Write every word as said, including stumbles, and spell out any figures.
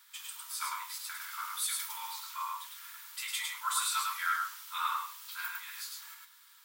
with Southeast uh, Sioux Falls about teaching horses up here. Um, that is